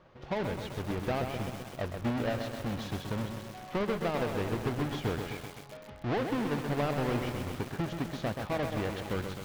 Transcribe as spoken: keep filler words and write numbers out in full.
Proponents for the adoption of V S T systems further validated the research. Working in collaboration with acoustic psychology experts